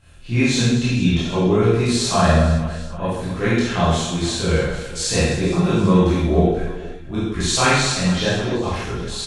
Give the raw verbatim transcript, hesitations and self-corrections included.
"He is indeed a worthy scion of the great house we serve," said the other Moby Warp with precise and gentle utterance.